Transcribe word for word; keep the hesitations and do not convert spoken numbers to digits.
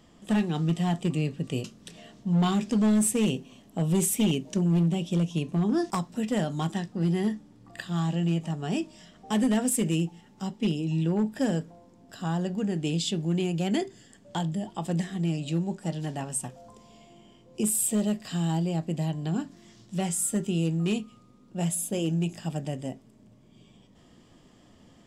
තරං අම්මිතාත්ති ද්වීපතේ මාර්තු මාසේ විසි තුන් වෙනිදා කියලා කියපුවම අපට මතක් වෙන කාරණය තමයි අද දවසේදී අපි ලෝක කාලගුණ දේශගුණය ගැන අද අවධානය යොමු කරන දවසක්. ඉස්සර කාලේ අපි දන්නවා වැස්ස තියෙන්නේ වැස්ස එන්නේ කවදද?